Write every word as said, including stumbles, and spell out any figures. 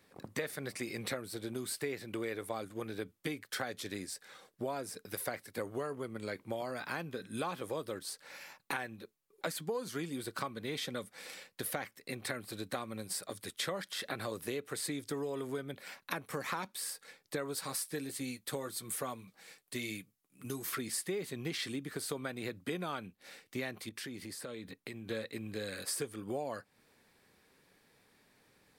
Definitely, in terms of the new state and the way it evolved, one of the big tragedies was the fact that there were women like Maura and a lot of others. And I suppose really it was a combination of the fact in terms of the dominance of the church and how they perceived the role of women, and perhaps there was hostility towards them from the new Free State initially, because so many had been on the anti-treaty side in the in the Civil War.